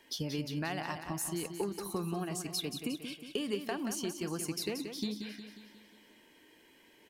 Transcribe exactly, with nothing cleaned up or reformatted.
qui avaient du mal à penser autrement la sexualité, et des femmes aussi hétérosexuelles qui